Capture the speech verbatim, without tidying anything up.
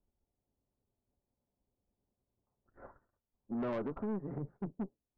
No, yo creo que sí.